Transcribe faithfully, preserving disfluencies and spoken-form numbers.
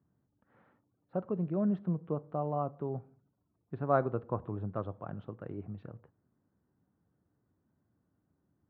Sä oot kuitenkin onnistunut tuottaa laatua ja sä vaikutat kohtuullisen tasapainoiselta ihmiseltä.